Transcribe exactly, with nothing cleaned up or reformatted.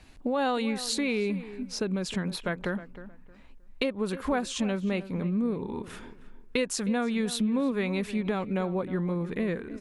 Well, you see, said Mister Inspector, it was a question of making a move. It's of no use moving if you don't know what your move is.